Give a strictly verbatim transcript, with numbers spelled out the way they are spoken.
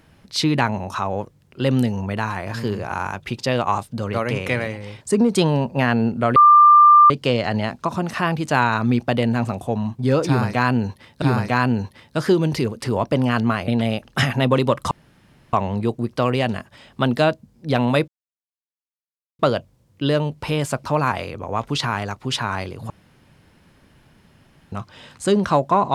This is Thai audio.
ชื่อดังของเขาเล่มหนึ่งไม่ได้ก็คืออ่า Picture of Dorian Gray ซึ่งจริงๆงาน Dorian Gray อันเนี้ยก็ค่อนข้างที่จะมีประเด็นทางสังคมเยอะอยู่เหมือนกันอยู่เหมือนกันก็คือมันถือถือว่าเป็นงานใหม่ในในบริบทของของยุควิกตอเรียนอ่ะมันก็ยังไม่เปิดเรื่องเพศสักเท่าไหร่บอกว่าผู้ชายรักผู้ชายหรือเนาะซึ่งเขาก็